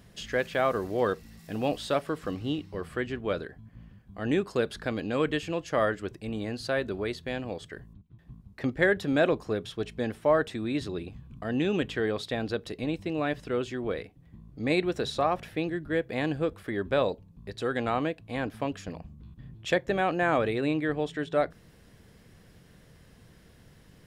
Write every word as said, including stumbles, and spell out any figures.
stretch out or warp, and won't suffer from heat or frigid weather. Our new clips come at no additional charge with any inside the waistband holster. Compared to metal clips which bend far too easily, our new material stands up to anything life throws your way. Made with a soft finger grip and hook for your belt, it's ergonomic and functional. Check them out now at alien gear holsters dot com.